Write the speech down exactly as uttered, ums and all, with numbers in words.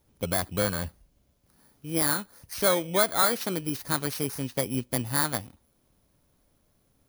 the back burner. Yeah? So what are some of these conversations that you've been having?